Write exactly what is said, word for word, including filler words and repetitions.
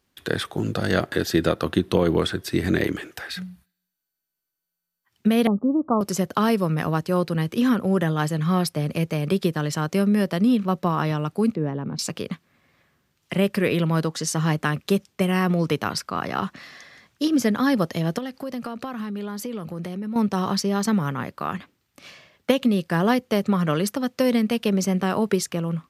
yhteiskuntaa ja, ja sitä toki toivoisi, että siihen ei mentäisi. Meidän kivikautiset aivomme ovat joutuneet ihan uudenlaisen haasteen eteen digitalisaation myötä niin vapaa-ajalla kuin työelämässäkin. Rekryilmoituksissa haetaan ketterää multitaskaajaa. Ihmisen aivot eivät ole kuitenkaan parhaimmillaan silloin, kun teemme montaa asiaa samaan aikaan. Tekniikka ja laitteet mahdollistavat töiden tekemisen tai opiskelun